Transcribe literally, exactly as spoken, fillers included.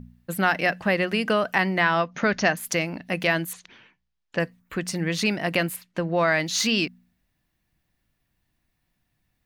was not yet quite illegal, and now protesting against the Putin regime, against the war. And she